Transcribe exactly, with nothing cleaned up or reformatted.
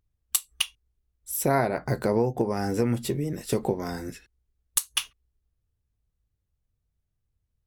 Sarah akaba ow'okubanza omu kibiina ky'okubanza.